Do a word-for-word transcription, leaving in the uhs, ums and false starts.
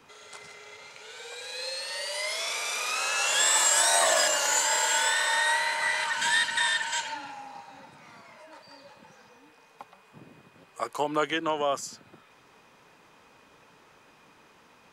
Ah komm, da geht noch was.